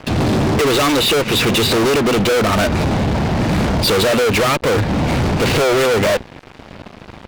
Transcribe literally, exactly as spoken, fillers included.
it was on the surface with just a little bit of dirt on it. So it was either a drop or the four-wheeler got